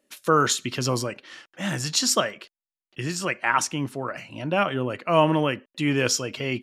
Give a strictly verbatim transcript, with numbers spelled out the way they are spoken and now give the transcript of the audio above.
first because I was like, man, is it just like, is it just like asking for a handout? You're like, oh, I'm going to like do this. Like, hey,